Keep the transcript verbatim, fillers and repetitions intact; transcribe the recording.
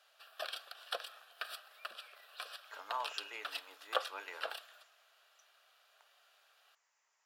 канал желейный медведь валера.